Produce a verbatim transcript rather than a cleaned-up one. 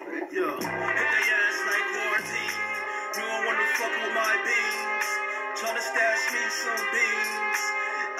Yeah, hit they ass like quarantine. You don't wanna fuck with my beans. Tryna stash me some beans.